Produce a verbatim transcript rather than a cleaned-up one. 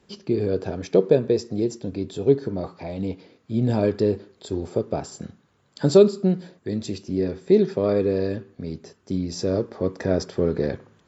nicht gehört haben, stoppe am besten jetzt und geh zurück, um auch keine Inhalte zu verpassen. Ansonsten wünsche ich dir viel Freude mit dieser Podcast-Folge.